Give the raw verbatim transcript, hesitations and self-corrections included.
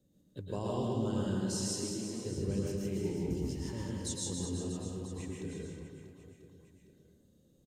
A bald man is sitting at the red table with his hands on the laptop computer.